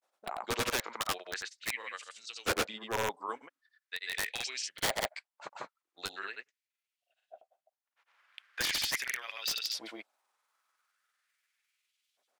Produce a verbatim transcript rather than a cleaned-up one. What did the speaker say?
Uh, go back to my boys, speaking of references of the B-roll grooming, they, they always do back, literally. Thanks for sticking around with us this week.